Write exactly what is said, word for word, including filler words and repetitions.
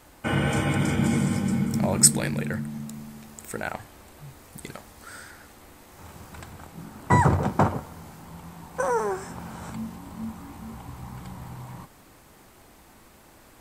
I'll explain later. For now, you know.